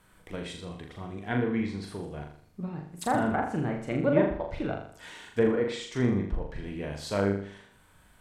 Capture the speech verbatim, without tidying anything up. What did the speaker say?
populations are declining and the reasons for that. Right, it sounds um, fascinating. Were yeah. they popular? They were extremely popular, yeah. So